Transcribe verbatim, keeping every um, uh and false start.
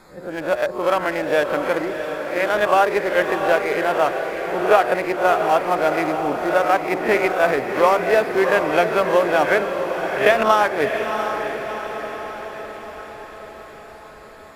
सुब्रमण्यम जयशंकर जी इन्होंने बाहर किसी कंट्री जाके इन्हों का उद्घाटन किया महात्मा गांधी की मूर्ति का तक कितने किया है जॉर्जिया स्वीडन लग्जमबर्ग या फिर डेनमार्क में।